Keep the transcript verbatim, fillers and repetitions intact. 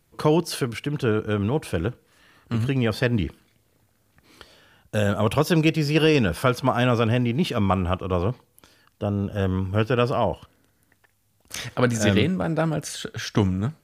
Codes für bestimmte ähm, Notfälle. Die mhm. kriegen die aufs Handy. Äh, aber trotzdem geht die Sirene. Falls mal einer sein Handy nicht am Mann hat oder so, dann ähm, hört er das auch. Aber die Sirenen ähm, waren damals stumm, ne?